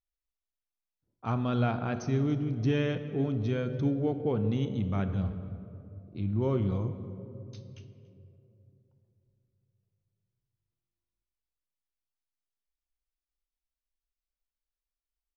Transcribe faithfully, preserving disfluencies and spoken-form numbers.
Àmàlà àti ewédú jẹ́ oúnjẹ tó wọ́pọ̀ ní Ìbàdàn, ìlú Ọ̀yọ́.